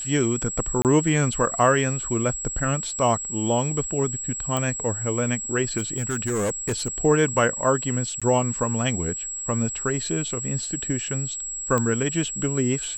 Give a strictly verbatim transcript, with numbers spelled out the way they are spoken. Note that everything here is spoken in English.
view that the Peruvians were Aryans who left the parent stock long before the Teutonic or Hellenic races entered Europe is supported by arguments drawn from language, from the traces of institutions, from religious beliefs,